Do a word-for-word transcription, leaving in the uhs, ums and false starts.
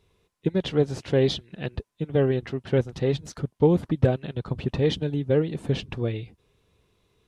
Image registration and invariant representations could both be done in a computationally very efficient way.